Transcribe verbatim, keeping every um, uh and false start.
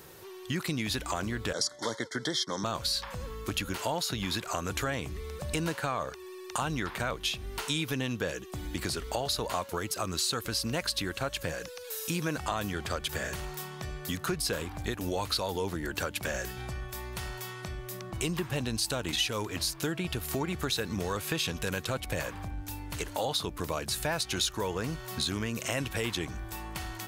You can use it on your desk like a traditional mouse, but you can also use it on the train, in the car, on your couch, even in bed, because it also operates on the surface next to your touchpad, even on your touchpad. You could say it walks all over your touchpad. Independent studies show it's thirty to forty percent more efficient than a touchpad. It also provides faster scrolling, zooming, and paging.